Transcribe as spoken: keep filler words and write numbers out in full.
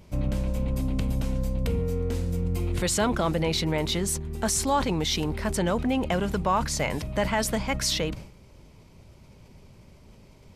For some combination wrenches, a slotting machine cuts an opening out of the box end that has the hex shape